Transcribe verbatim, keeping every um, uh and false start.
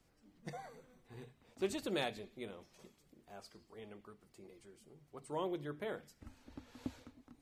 So just imagine, you know, ask a random group of teenagers, what's wrong with your parents?